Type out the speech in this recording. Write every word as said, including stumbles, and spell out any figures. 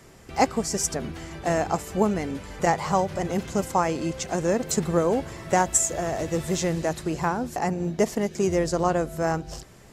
ecosystem uh, of women that help and amplify each other to grow. That's uh, the vision that we have, and definitely there's a lot of um,